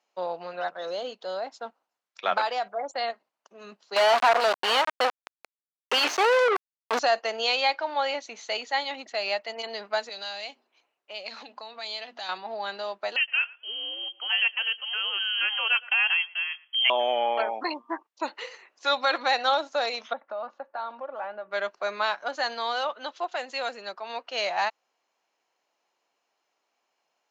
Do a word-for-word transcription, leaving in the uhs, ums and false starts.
o Mundo al Revés y todo eso. Claro. Varias veces fui a dejar los dientes y sí, o sea, tenía ya como dieciséis años y seguía teniendo infancia. Una vez eh, un compañero estábamos jugando pelota. No. Súper penoso y pues todos se estaban burlando, pero fue más, o sea, no, no fue ofensivo, sino como que...